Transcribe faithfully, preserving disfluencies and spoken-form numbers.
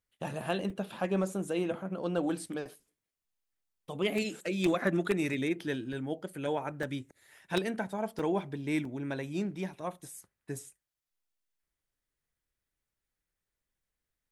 يعني هل انت في حاجه مثلا زي لو احنا قلنا ويل سميث، طبيعي اي واحد ممكن يريليت لل- للموقف اللي هو عدى بيه. هل انت هتعرف تروح بالليل والملايين دي هتعرف تس... تس...